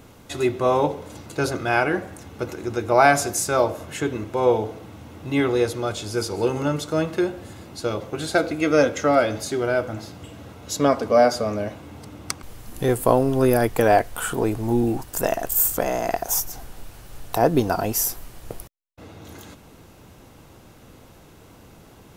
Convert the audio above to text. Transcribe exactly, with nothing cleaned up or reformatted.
Actually bow doesn't matter, but the, the glass itself shouldn't bow nearly as much as this aluminum's going to. So we'll just have to give that a try and see what happens. Let's mount the glass on there. If only I could actually move that fast. That'd be nice.